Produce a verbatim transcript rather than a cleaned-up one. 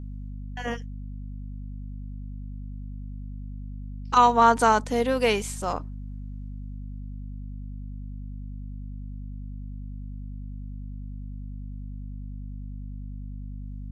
응. 아, 맞아. 대륙에 있어.